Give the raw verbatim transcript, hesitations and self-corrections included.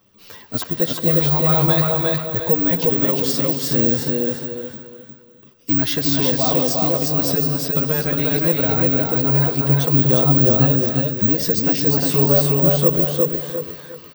A skutečně my ho máme, máme jako meč vybrousit i naše slova, vlastně, aby jsme se v prvé řadě jimi bránili, to znamená i to, co my děláme zde, my se snažíme slovem působit.